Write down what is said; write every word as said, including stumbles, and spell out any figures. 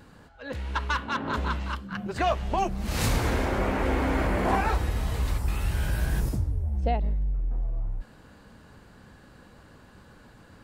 Let's go! Move! Sir.